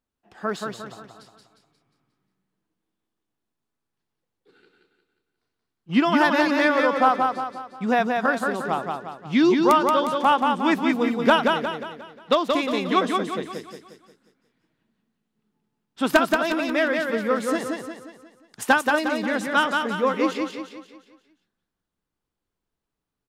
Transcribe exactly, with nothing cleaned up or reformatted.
personally. You don't you have don't any have marital problems. problems. You have, you have personal, personal problems. problems. You, you brought, brought those problems, problems with you when you got married. Those, those came in your suitcase. So stop, stop blaming marriage for your sin. sin. Stop, stop blaming your spouse for your issues.